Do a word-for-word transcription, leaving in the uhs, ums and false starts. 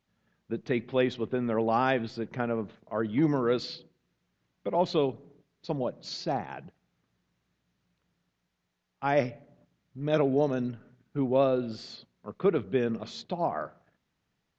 that take place within their lives that kind of are humorous, but also somewhat sad. I met a woman who was, or could have been, a star